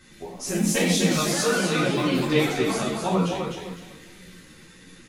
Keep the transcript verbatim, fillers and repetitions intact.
Sensation is certainly among the deities of psychology.